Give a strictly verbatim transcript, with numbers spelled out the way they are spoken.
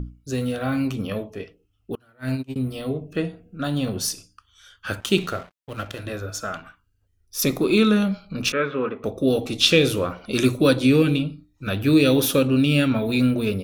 zenye rangi nyeupe. Una rangi nyeupe na nyeusi. Hakika unapendeza sana. Siku ile mchezo ulipokuwa ukichezwa ilikuwa jioni, na juu ya uso wa dunia mawingu yenye